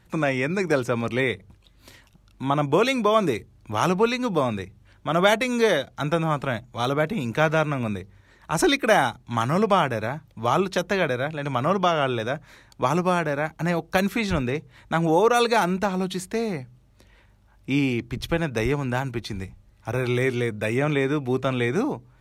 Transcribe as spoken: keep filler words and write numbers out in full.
ఎందుకు తెలుసా మురళి, మన బౌలింగ్ బాగుంది, వాళ్ళ బౌలింగ్ బాగుంది, మన బ్యాటింగ్ అంతంత మాత్రమే, వాళ్ళ బ్యాటింగ్ ఇంకా దారుణంగా ఉంది. అసలు ఇక్కడ మనోళ్ళు బాగా ఆడారా, వాళ్ళు చెత్తగా ఆడారా, లేదంటే మనోళ్ళు బాగా ఆడలేదా, వాళ్ళు బాగా ఆడారా అనే ఒక కన్ఫ్యూజన్ ఉంది నాకు. ఓవరాల్గా అంతా ఆలోచిస్తే ఈ పిచ్ పైన దయ్యం ఉందా అనిపించింది. అరే లేదు లేదు, దయ్యం లేదు, భూతం లేదు,